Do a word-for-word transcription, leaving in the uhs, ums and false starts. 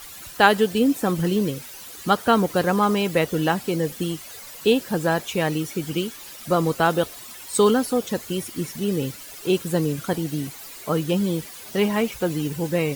ताजुद्दीन संभली ने मक्का मुकर्रमा में बैतुल्लाह के नज़दीक एक हज़ार छियालीस हिजरी व मुताबिक सोलह सौ छत्तीस ईस्वी में एक ज़मीन खरीदी और यहीं रिहाइश पजीर हो गए।